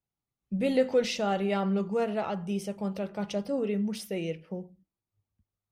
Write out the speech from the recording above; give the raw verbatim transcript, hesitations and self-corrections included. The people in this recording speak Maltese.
Billi kull xahar jagħmlu gwerra qaddisa kontra l-kaċċaturi mhux se jirbħu.